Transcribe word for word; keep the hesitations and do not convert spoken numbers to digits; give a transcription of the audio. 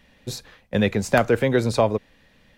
and they can snap their fingers and solve the